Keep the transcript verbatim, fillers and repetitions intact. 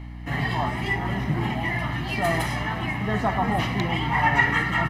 So there's like a whole field there.